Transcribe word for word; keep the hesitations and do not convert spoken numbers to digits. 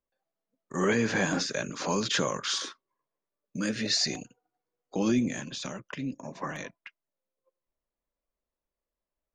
Ravens and vultures may be seen calling and circling overhead.